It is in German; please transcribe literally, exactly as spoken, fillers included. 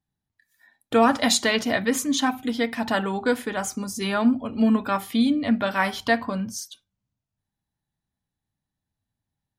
Dort erstellte er wissenschaftliche Kataloge für das Museum und Monographien im Bereich der Kunst.